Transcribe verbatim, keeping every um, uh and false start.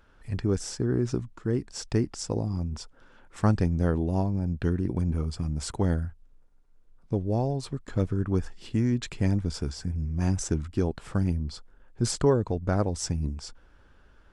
into a series of great state salons, fronting their long and dirty windows on the square. The walls were covered with huge canvases in massive gilt frames, historical battle scenes.